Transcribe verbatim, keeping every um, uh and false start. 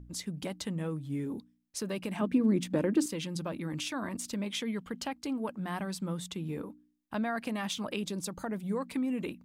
who get to know you, so they can help you reach better decisions about your insurance to make sure you're protecting what matters most to you. American National agents are part of your community,